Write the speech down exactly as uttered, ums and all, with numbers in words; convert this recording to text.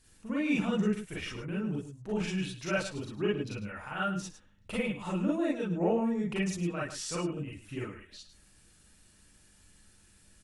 Three hundred fishwomen with bushes dressed with ribbons in their hands came hallooing and roaring against me like so many furies.